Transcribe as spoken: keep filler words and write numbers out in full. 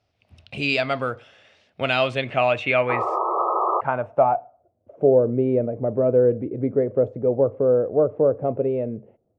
he, I remember when I was in college, he always kind of thought for me and like my brother, it'd be, it'd be great for us to go work for, work for a company and,